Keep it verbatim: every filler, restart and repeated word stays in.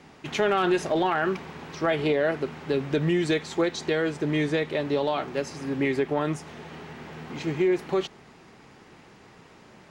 You turn on this alarm. It's right here. The, the, the music switch. There's the music and the alarm. This is the music ones. You should hear is push.